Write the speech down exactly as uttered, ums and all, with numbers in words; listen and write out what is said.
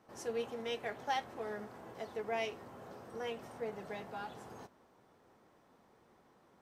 so we can make our platform at the right length for the bread box.